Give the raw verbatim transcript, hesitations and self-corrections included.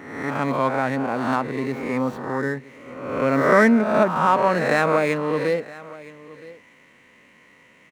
I'm all got him. I'm not the biggest Amo supporter, but I'm starting to hop on his bandwagon a little bit.